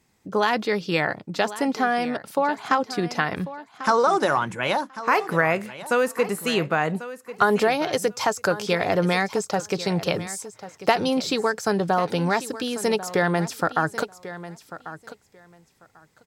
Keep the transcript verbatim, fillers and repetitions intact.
Glad you're here, just Glad in time for how-to time. time. Hello there, Andrea. Hello Hi, Greg. There, it's always good Hi, to see you, bud. Andrea is a test cook here at America's Test Kitchen Kids. That means she works on developing recipes and experiments for our cook.